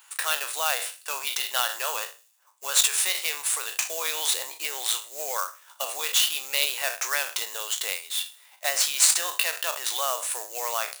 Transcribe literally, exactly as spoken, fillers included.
kind of life, though he did not know it, was to fit him for the toils and ills of war, of which he may have dreamt in those days, as he still kept up his love for warlike